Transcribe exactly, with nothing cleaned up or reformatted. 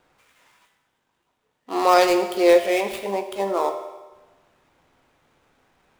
маленькие женщины кино